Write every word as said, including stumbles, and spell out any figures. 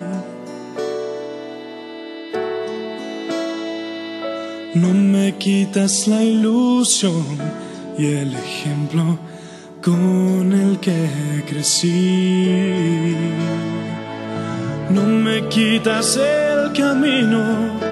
No me quitas la ilusión y el ejemplo con el que crecí. No me quitas el camino